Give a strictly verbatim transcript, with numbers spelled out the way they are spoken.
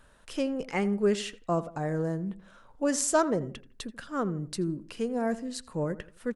King Anguish of Ireland was summoned to come to King Arthur's court for